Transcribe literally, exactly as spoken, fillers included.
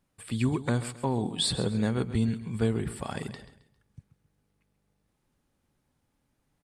U F Os have never been verified.